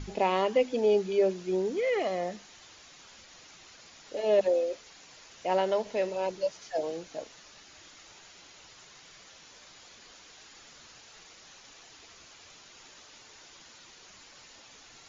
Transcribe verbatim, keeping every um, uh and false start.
Entrada que nem guiozinha? Ah, ela não foi uma adoção, então.